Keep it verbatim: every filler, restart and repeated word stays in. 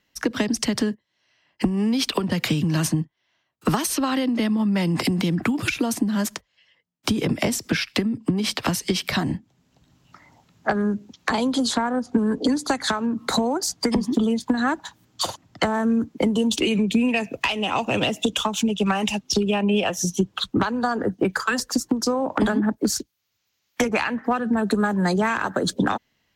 gebremst hätte, nicht unterkriegen lassen. Was war denn der Moment, in dem du beschlossen hast, die M S bestimmt nicht, was ich kann? Ähm, eigentlich war das ein Instagram-Post, den mhm. ich gelesen habe, ähm, in dem es eben ging, dass eine auch M S-Betroffene gemeint hat, so ja, nee, also sie wandern ist ihr Größtes und so. Und mhm. dann habe ich ihr geantwortet und habe gemeint, na ja, aber ich bin auch